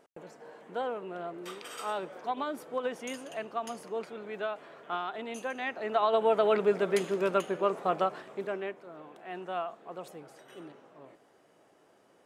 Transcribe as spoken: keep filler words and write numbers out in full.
The um, uh, commons policies and commons goals will be the uh, in internet in the all over the world will they bring together people for the internet uh, and the other things in it.